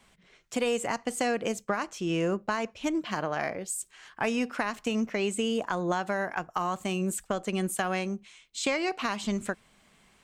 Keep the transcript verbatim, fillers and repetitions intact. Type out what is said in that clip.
Today's episode is brought to you by Pin Peddlers. Are you crafting crazy, a lover of all things quilting and sewing? Share your passion for